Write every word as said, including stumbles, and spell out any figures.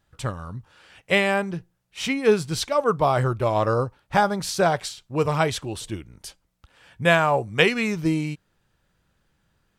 term, and she is discovered by her daughter having sex with a high school student. Now, maybe the